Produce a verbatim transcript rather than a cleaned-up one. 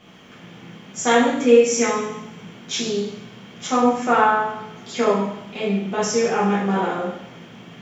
Simon Tay Seong Chee Chong Fah Cheong and Bashir Ahmad Mallal